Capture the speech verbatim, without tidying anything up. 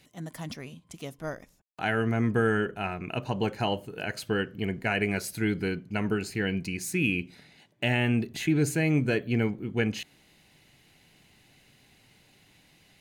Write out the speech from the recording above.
in the country to give birth. I remember um, a public health expert, you know, guiding us through the numbers here in D C, and she was saying that, you know, when she